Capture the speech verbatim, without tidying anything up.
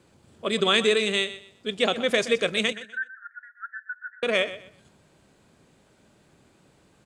और ये दुआएं दे रहे हैं तो इनके हक में फैसले करने हैं है